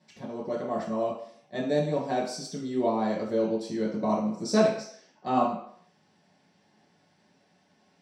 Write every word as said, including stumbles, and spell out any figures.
kind of look like a marshmallow. And then you'll have System U I available to you at the bottom of the settings. Um,